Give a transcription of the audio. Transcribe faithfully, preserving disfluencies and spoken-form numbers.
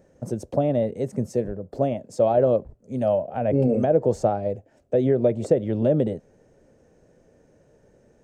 once it's planted, it's considered a plant. So I don't, you know, on a mm. medical side, that you're, like you said, you're limited.